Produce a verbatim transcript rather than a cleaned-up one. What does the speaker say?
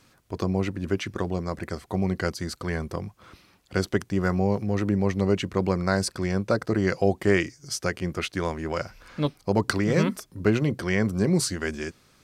potom môže byť väčší problém napríklad v komunikácii s klientom. Respektíve môže byť možno väčší problém nájsť klienta, ktorý je OK s takýmto štýlom vývoja. No. Lebo klient, mm-hmm. bežný klient nemusí vedieť,